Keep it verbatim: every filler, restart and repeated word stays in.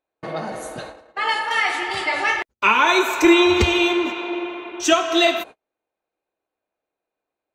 Basta. Ma la fai finita, guarda. Ice cream! Chocolate!